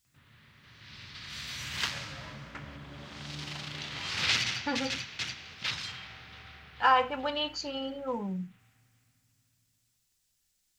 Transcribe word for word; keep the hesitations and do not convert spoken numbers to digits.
Ai, que bonitinho.